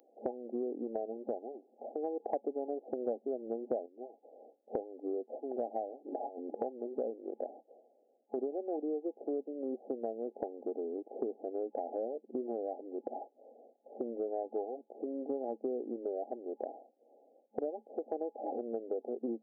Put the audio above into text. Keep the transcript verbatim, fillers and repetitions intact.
경주에 임하는 자는 생을 받으려는 생각이 없는 자이며 경주에 참가할 마음도 없는 자입니다. 우리는 우리에게 주어진 이 신앙의 경주를 최선을 다해 임해야 합니다. 신중하고 진중하게 임해야 합니다. 그러나 최선을 다했는데도